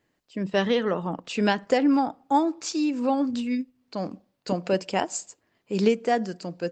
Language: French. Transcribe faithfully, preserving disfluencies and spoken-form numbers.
Tu me fais rire, Laurent. Tu m'as tellement anti-vendu ton, ton podcast et l'état de ton podcast.